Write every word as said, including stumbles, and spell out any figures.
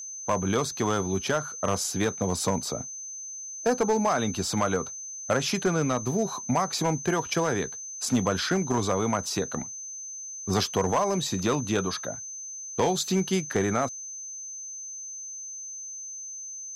поблескивая в лучах рассветного солнца. Это был маленький самолет, рассчитанный на двух, максимум трех человек, с небольшим грузовым отсеком. За штурвалом сидел дедушка. Толстенький, коренастый.